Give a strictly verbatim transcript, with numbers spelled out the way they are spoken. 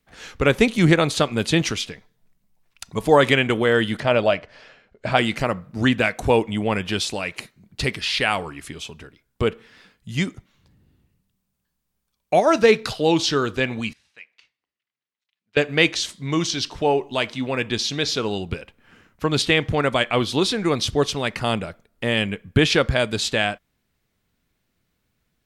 But I think you hit on something that's interesting. Before I get into where you kind of like, how you kind of read that quote and you want to just like take a shower, you feel so dirty. But you, are they closer than we think? That makes Moose's quote like you want to dismiss it a little bit. From the standpoint of, I, I was listening to Unsportsmanlike Conduct, and Bishop had the stat,